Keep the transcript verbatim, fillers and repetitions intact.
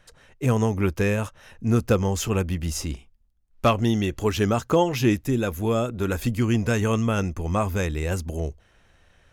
et en Angleterre, notamment sur la B B C. Parmi mes projets marquants, j'ai été la voix de la figurine d'Iron Man pour Marvel et Hasbro.